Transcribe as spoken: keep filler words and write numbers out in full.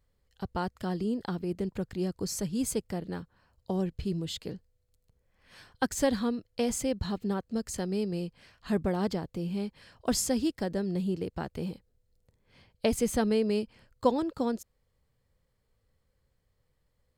आपातकालीन आवेदन प्रक्रिया को सही से करना और भी मुश्किल। अक्सर हम ऐसे भावनात्मक समय में हड़बड़ा जाते हैं और सही कदम नहीं ले पाते हैं। ऐसे समय में कौन कौन